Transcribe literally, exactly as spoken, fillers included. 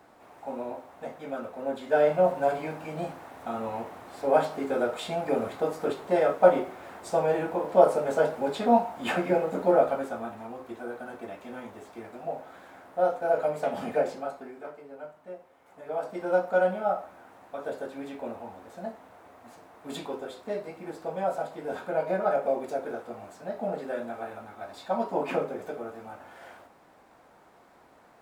この、ね、今のこの時代の成り行きにあの沿わせていただく信行の一つとしてやっぱり努めれることは努めさせて、もちろんいよいよのところは神様に守っていただかなければいけないんですけれども、ただただ神様お願いしますというだけじゃなくて、願わせていただくからには私たち氏子の方もですね、氏子としてできる務めはさせていただかなければやっぱ愚着だと思うんですね、この時代の流れの中で、しかも東京というところで、まあ